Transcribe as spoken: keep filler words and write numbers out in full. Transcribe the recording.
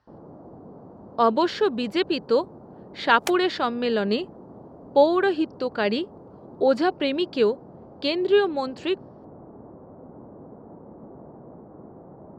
অবশ্য বিজেপি তো সাপুড়ে সম্মেলনে পৌরোহিত্যকারী ওঝাপ্রেমীকেও কেন্দ্রীয় মন্ত্রী